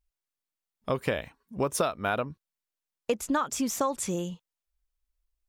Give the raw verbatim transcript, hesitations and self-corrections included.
Okay, what's up, madam? It's not too salty.